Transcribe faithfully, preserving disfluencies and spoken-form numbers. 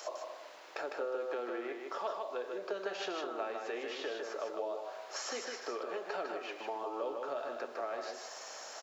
category called the Internationalizations Award seeks to encourage more local enterprise